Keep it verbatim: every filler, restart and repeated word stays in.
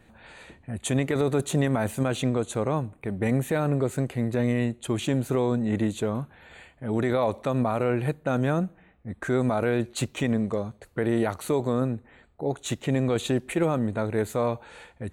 주님께서도 친히 말씀하신 것처럼 맹세하는 것은 굉장히 조심스러운 일이죠. 우리가 어떤 말을 했다면 그 말을 지키는 것, 특별히 약속은 꼭 지키는 것이 필요합니다. 그래서